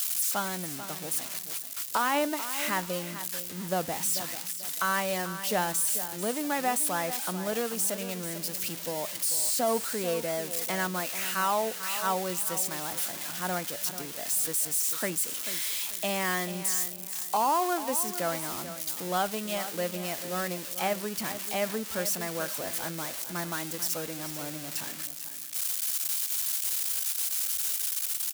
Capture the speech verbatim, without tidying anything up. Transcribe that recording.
fun and the whole thing. I'm having the best time. I am just living my best life. I'm literally sitting in rooms with people. It's so creative. And I'm like, how, how is this my life right now? How do I get to do this? This is crazy. And all of this is going on. Loving it, living it, learning every time. Every person I work with, I'm like, my mind's exploding. I'm learning a ton.